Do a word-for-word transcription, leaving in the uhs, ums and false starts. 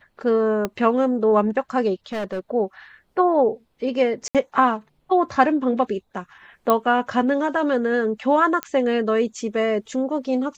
그 병음도 완벽하게 익혀야 되고 또 이게 제, 아, 또 다른 방법이 있다. 너가 가능하다면은 교환학생을 너희 집에 중국인